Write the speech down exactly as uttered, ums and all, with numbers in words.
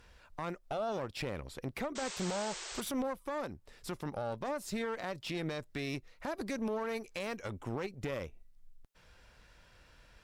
on all our channels. And come back tomorrow for some more fun. So from all of us here at G M F B, have a good morning and a great day.